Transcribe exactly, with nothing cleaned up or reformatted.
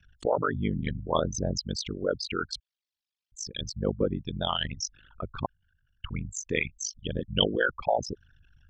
former Union was, as Mister Webster explains, as nobody denies, a conflict between states, yet it nowhere calls it